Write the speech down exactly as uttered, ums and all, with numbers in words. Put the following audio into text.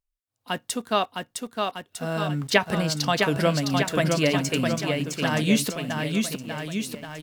I took up, I took up, I took um, up Japanese um, taiko Japanese drumming in twenty eighteen. I used to, I used to, I used to, I used to.